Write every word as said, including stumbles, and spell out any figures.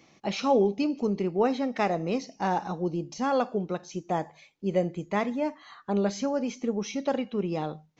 Això últim contribueix encara més a aguditzar la complexitat identitària en la seua distribució territorial.